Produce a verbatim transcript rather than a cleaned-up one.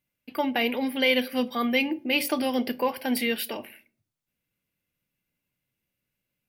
Dit komt bij een onvolledige verbranding meestal door een tekort aan zuurstof.